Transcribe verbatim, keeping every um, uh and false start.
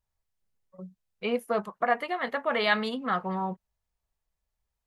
Y fue p- prácticamente por ella misma, como